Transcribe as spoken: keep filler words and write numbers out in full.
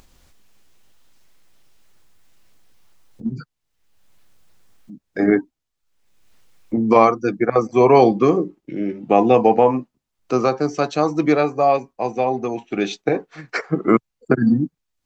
Evet, vardı. Biraz zor oldu. Ee, Vallahi babam da zaten saç azdı. Biraz daha az- azaldı o süreçte. Öyle söyleyeyim.